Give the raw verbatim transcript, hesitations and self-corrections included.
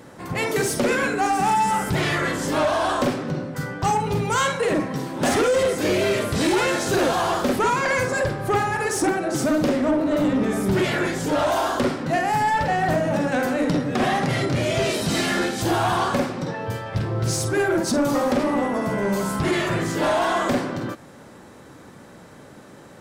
in your spirit, Lord. Spiritual. On Monday, Tuesday, Wednesday, Thursday, Friday, Saturday, Sunday, on the spiritual. Yeah. Let me be spiritual. Spiritual. Spiritual.